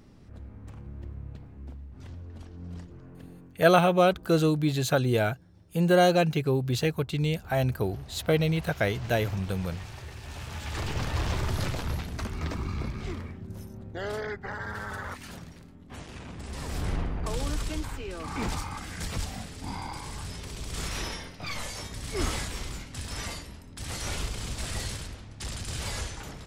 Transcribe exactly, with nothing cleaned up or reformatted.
एलाहाबाद गोजौ बिजिरसालिया इन्दिरा गान्धीखौ बिसायख'थिनि आयेनखौ सिफायनायनि थाखाय दाय हमदोंमोन।